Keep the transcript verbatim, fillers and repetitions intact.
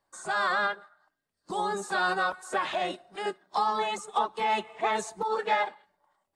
Saan, kun sanot sä hei, nyt olis okei, okay, Hesburger.